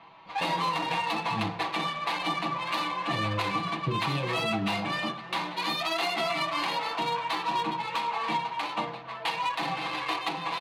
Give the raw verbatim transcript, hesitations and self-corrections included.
تركيا برضه